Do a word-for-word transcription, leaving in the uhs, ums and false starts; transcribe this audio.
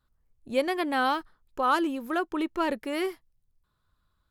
என்னங்கண்ணா, பால் இவ்ளோ புளிப்பா இருக்கு.